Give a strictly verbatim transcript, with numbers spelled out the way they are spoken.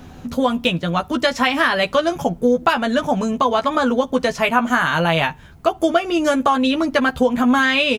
ทวงเก่งจังวะกูจะใช้หาอะไรก็เรื่องของกูป่ะมันเรื่องของมึงป่ะวะต้องมารู้ว่ากูจะใช้ทำหาอะไรอ่ะก็กูไม่มีเงินตอนนี้มึงจะมาทวงทำไม